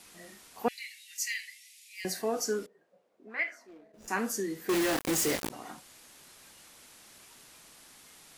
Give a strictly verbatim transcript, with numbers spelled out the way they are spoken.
Prøv at fortælle jeres fortid, mens vi samtidig følger en serie.